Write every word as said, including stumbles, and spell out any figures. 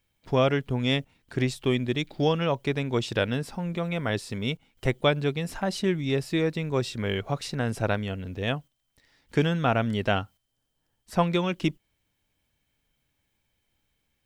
부활을 통해 그리스도인들이 구원을 얻게 된 것이라는 성경의 말씀이 객관적인 사실 위에 쓰여진 것임을 확신한 사람이었는데요. 그는 말합니다. 성경을 깊이